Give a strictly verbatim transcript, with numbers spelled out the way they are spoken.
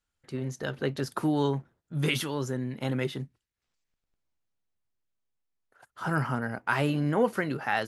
cartoon stuff, like just cool visuals and animation. Hunter x Hunter. I know a friend who has